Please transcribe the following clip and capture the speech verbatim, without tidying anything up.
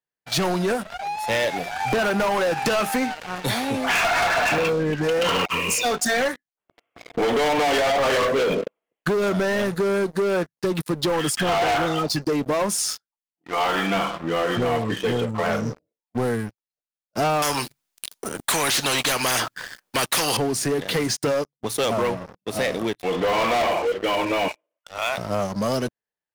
Junior. Sadly. Better known as Duffy. What's up, Terry? What's going on, y'all? How y'all feeling? Good, man. Good, good. Thank you for joining us. Come back on today, boss. You already know. You already know. I appreciate your presence. Word. Um, of course, you know you got my my co-host here, yeah. K-Stuck. What's up, bro? Uh, What's uh, happening with you? What's going on? What's going on? All right. Uh, my other